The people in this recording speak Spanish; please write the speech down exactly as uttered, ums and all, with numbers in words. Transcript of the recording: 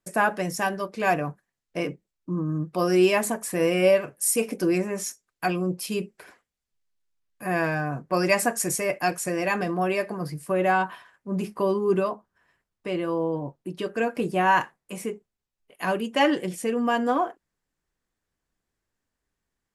estaba pensando, claro, eh, mm, podrías acceder, si es que tuvieses algún chip, eh, podrías accese- acceder a memoria como si fuera un disco duro, pero yo creo que ya ese, ahorita el, el ser humano